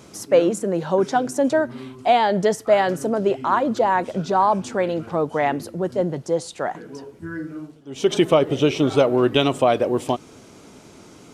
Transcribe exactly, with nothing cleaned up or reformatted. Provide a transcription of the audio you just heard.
space in the Ho-Chunk Center and disband some of the I JAG job training programs within the district. There's sixty-five positions that were identified that were funded.